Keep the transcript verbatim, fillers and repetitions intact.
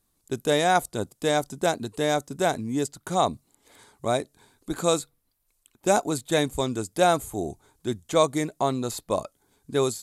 the day after, the day after that, and the day after that, and years to come, right? Because that was Jane Fonda's downfall, the jogging on the spot. There was